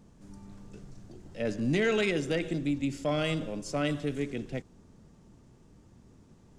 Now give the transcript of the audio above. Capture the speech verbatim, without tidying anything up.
as nearly as they can be defined on scientific and technical